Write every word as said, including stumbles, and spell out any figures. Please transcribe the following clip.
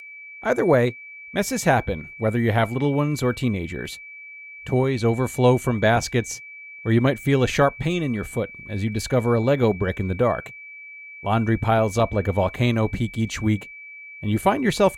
Either way, messes happen, whether you have little ones or teenagers. Toys overflow from baskets, or you might feel a sharp pain in your foot as you discover a Lego brick in the dark. Laundry piles up like a volcano peak each week, and you find yourself